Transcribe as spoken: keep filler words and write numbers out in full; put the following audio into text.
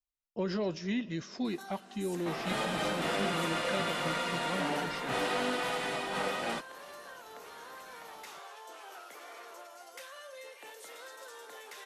Aujourd'hui, les fouilles archéologiques s'inscrivent dans le cadre d'un programme de recherche.